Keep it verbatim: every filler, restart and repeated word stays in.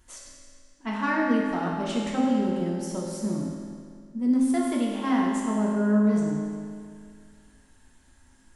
I hardly thought I should trouble you again so soon. The necessity has, however, arisen.